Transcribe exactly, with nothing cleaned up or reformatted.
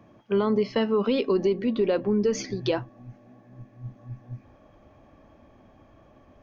L'un des favoris au début de la Bundesliga.